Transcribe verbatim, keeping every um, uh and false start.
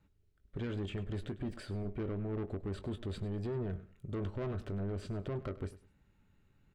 Прежде чем приступить к своему первому уроку по искусству сновидения, Дон Хуан остановился на том, как